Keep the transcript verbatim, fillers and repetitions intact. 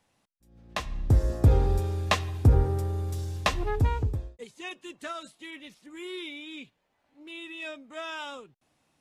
I set the toaster to three medium brown.